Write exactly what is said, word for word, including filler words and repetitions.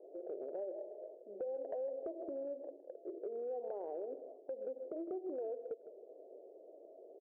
right? Then also keep in your mind the distinctiveness